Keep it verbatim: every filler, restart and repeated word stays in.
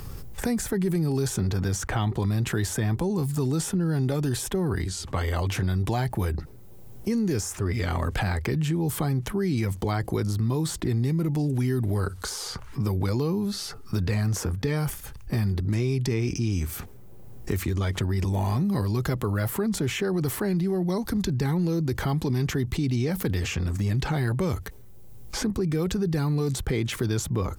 Thanks for giving a listen to this complimentary sample of The Listener and Other Stories by Algernon Blackwood. In this three-hour package, you will find three of Blackwood's most inimitable weird works: The Willows, The Dance of Death, and May Day Eve. If you'd like to read along or look up a reference or share with a friend, you are welcome to download the complimentary P D F edition of the entire book. Simply go to the downloads page for this book